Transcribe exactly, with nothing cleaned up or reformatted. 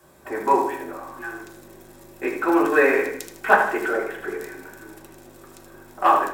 È emotional. Yeah. It comes with practical experience. Oh,